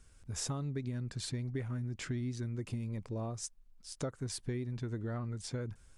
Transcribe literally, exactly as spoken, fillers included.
The sun began to sink behind the trees, and the king at last stuck the spade into the ground and said,